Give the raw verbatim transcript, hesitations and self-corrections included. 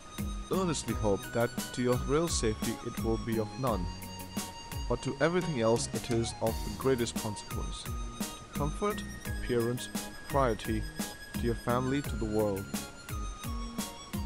Earnestly hope that to your real safety it will be of none, but to everything else it is of the greatest consequence. To comfort, appearance, propriety, to your family, to the world.